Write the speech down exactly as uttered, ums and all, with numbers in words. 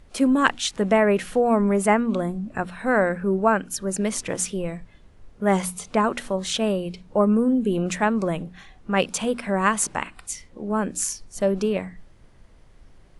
too much the buried form resembling of her who once was mistress here, lest doubtful shade or moonbeam trembling might take her aspect once so dear.